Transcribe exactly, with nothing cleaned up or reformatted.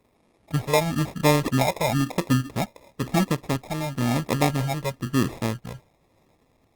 The problem is there's water on the cooking set. The temperature cannot rise above one hundred degrees Celsius.